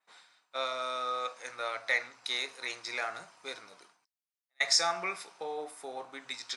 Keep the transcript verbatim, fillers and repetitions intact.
എന്താ ten K റേഞ്ചിലാണ് വരുന്നത്. Example of four bit digital